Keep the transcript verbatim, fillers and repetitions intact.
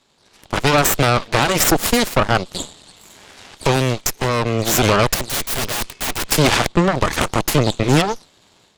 war erstmal gar nicht so viel vorhanden. Und ähm, diese Leute, die Telepathie hatten oder Telepathie mit mir,